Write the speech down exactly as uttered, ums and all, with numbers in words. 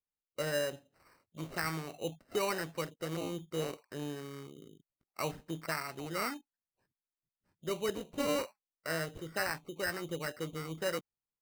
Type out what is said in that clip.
eh, diciamo opzione fortemente ehm, auspicabile. Dopodiché eh, ci sarà sicuramente qualche genitore